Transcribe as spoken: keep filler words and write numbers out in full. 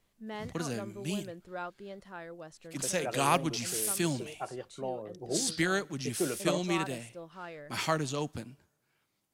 Men what does that mean? Women throughout the entire Western you can say, God, would you fill me? Spirit, would you fill me today? My heart is open.